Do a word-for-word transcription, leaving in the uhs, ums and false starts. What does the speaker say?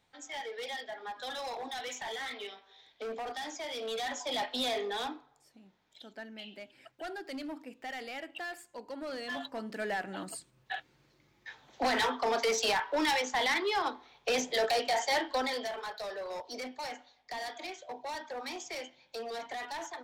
De ver al dermatólogo una vez al año, la importancia de mirarse la piel, ¿no? Sí, totalmente. ¿Cuándo tenemos que estar alertas o cómo debemos controlarnos? Bueno, como te decía, una vez al año es lo que hay que hacer con el dermatólogo y después, cada tres o cuatro meses en nuestra casa